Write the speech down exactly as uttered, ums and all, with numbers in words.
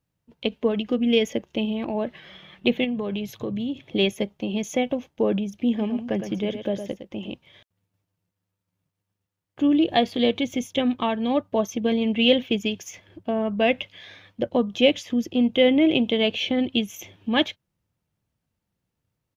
एक बॉडी को भी ले सकते हैं और डिफरेंट बॉडीज़ को भी ले सकते हैं, सेट ऑफ बॉडीज़ भी हम कंसिडर कर सकते हैं। Truly isolated systems are not possible in real physics, uh, but the objects whose internal interaction is much